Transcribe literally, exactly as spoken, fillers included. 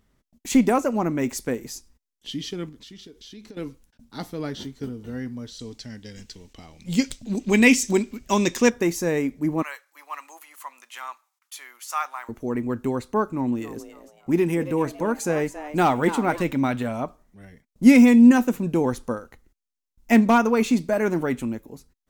She doesn't want to make space. She should have. She should. She could have. I feel like she could have very much so turned that into a power move. You when they when on the clip they say we want to we want to move you from the jump to sideline reporting where Doris Burke normally is. We didn't hear Doris Burke say, "Nah, Rachel not taking my job." Right. You didn't hear nothing from Doris Burke. And by the way, she's better than Rachel Nichols.